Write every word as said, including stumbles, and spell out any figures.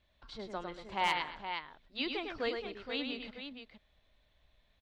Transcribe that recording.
Options on this tab. You can click the preview